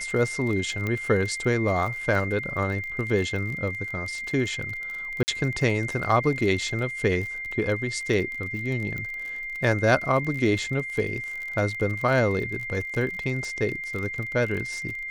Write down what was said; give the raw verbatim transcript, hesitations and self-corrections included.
This resolution refers to a law founded on a provision of the Constitution, which contains an obligation of faith to every state of the Union, and that obligation of faith has been violated by thirteen states of the Confederacy.